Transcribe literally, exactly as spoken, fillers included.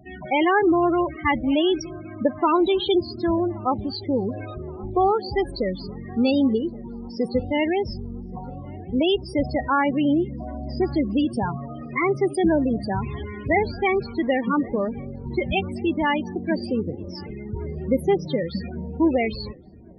L R Morrow had laid the foundation stone of the school, four sisters, namely Sister Therese, late Sister Irene, Sister Zita, and Sister Lolita, were sent to Berhampur to expedite the proceedings. The sisters, who were